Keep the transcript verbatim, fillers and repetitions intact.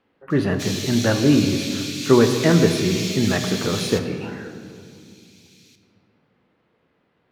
represented in Belize through its embassy in Mexico City.